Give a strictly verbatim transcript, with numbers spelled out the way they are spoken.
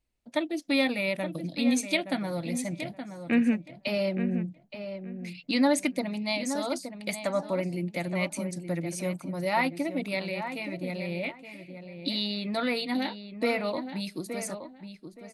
Tal vez voy a leer Tal algo, ¿no? vez Y voy ni a siquiera leer tan algo, y ni siquiera adolescente. tan Ujú. adolescente. Em, Ujú. Em, y una vez que terminé y una vez que esos, terminé estaba por el esos, estaba internet sin por el supervisión, internet sin como de, ay, ¿qué supervisión, debería como de, leer? ay, ¿Qué ¿qué debería debería leer? leer? ¿Qué debería leer? Y no leí nada, Y no leí pero nada, vi justo esa pero vi justo